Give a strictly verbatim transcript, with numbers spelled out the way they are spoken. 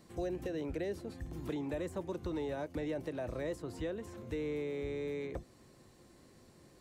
fuente de ingresos, brindar esa oportunidad mediante las redes sociales de